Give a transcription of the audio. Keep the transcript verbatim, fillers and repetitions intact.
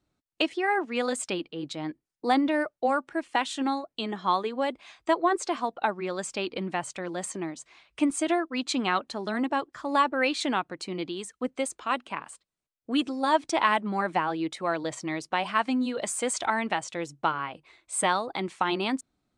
If you're a real estate agent, lender, or professional in Hollywood that wants to help our real estate investor listeners, consider reaching out to learn about collaboration opportunities with this podcast. We'd love to add more value to our listeners by having you assist our investors buy, sell, and finance